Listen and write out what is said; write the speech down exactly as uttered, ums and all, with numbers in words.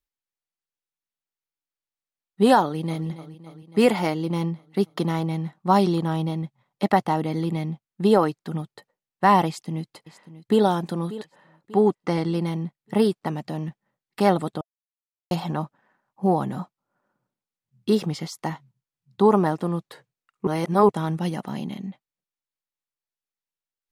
Viallinen, virheellinen, rikkinäinen, vaillinainen, epätäydellinen, vioittunut, vääristynyt, pilaantunut, puutteellinen, riittämätön, kelvoton, kehno, huono. Ihmisestä, turmeltunut, noutaan vajavainen.